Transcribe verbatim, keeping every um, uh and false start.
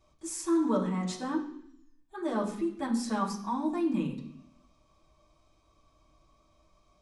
The sun will hatch them, and they'll feed themselves all they need.